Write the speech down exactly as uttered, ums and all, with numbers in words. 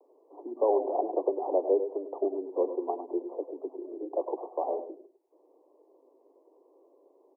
Fieber und anderen Allerweltssymptomen sollte man den öffentlichen Hinterkopf behalten.